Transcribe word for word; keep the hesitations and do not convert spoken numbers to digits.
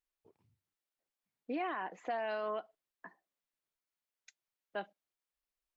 Yeah, so the